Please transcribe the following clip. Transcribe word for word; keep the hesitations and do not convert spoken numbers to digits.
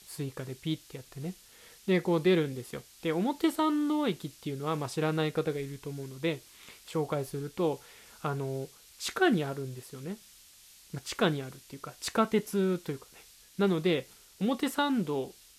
追加でピッてやってね。で、こう出るんですよ。で、表参道駅っていうのは、まあ、知らない方がいると思うので、紹介すると、あの、地下にあるんですよね。まあ、地下にあるっていうか、地下鉄というかね。なので、表参道